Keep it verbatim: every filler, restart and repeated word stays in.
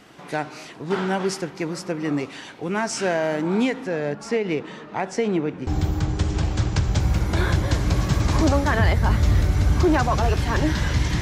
На выставке выставлены. У нас нет цели оценивать детей. คุณต้องการอะไรคะคุณอยากบอกอะไรกับฉัน